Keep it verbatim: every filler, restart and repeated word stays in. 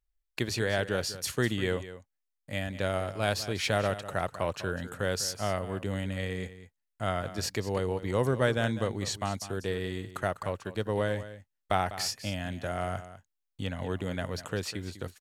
give us your address. It's free to you. And uh, lastly, shout out to Crop Culture and Chris. Uh, we're doing a, uh, this giveaway will be over by then, but we sponsored a Crop Culture giveaway box. And, uh, you know, we're doing that with Chris. He was the